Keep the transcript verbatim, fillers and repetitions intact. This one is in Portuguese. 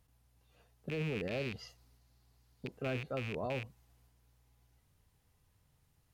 Três mulheres em traje casual